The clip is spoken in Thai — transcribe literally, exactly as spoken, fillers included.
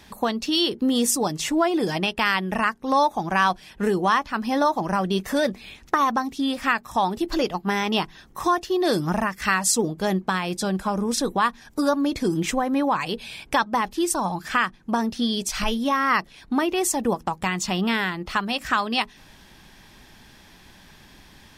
คนที่มีส่วนช่วยเหลือในการรักโลกของเราหรือว่าทำให้โลกของเราดีขึ้นแต่บางทีค่ะของที่ผลิตออกมาเนี่ยข้อที่หนึ่งราคาสูงเกินไปจนเขารู้สึกว่าเอื้อมไม่ถึงช่วยไม่ไหวกับแบบที่สองค่ะบางทีใช้ยากไม่ได้สะดวกต่อการใช้งานทำให้เขาเนี่ย